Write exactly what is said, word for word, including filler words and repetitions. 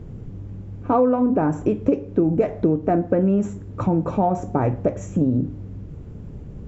how long does it take to get to Tampines Concourse by taxi